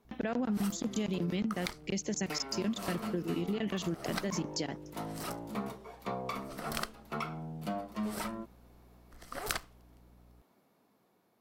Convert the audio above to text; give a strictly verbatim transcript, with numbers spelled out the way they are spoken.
Prou amb un suggeriment d'aquestes accions per produir-li el resultat desitjat.